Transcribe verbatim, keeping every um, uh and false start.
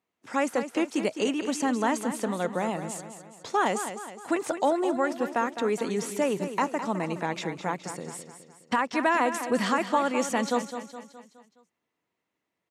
Priced at fifty to eighty percent less than similar brands. Plus, Quince only works with factories that use safe and ethical manufacturing practices. Pack your bags with high-quality essentials.